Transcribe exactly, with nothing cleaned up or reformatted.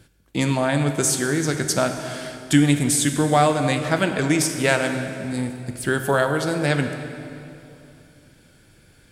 in line with the series. Like, it's not doing anything super wild, and they haven't, at least yet, I'm like three or four hours in, they haven't